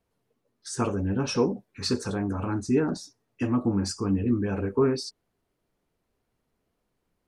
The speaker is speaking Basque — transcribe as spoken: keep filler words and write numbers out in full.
Zer den eraso, ezetzaren garrantziaz, emakumezkoen egin beharrekoez...